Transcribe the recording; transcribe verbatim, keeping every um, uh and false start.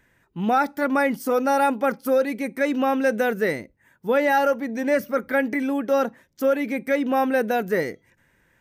Mastermind Sonaram पर चोरी के कई मामले दर्ज हैं। वहीं आरोपी दिनेश पर कंटी लूट और चोरी के कई मामले दर्ज हैं।